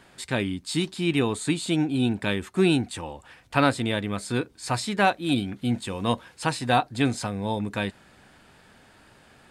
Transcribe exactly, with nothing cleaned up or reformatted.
司会地域医療推進委員会副委員長、田無にあります指田委員委員長の指田淳さんをお迎え、